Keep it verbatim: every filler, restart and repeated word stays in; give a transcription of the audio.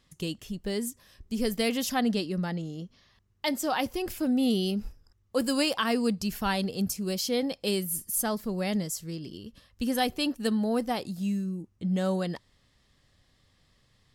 gatekeepers because they're just trying to get your money. And so I think for me, or the way I would define intuition is self-awareness, really. Because I think the more that you know and